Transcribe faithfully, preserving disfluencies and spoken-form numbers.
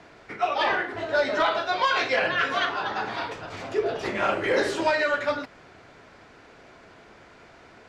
Oh, there it comes. Yeah, you dropped it in the mud again. Get that thing out of here. This is why I never come to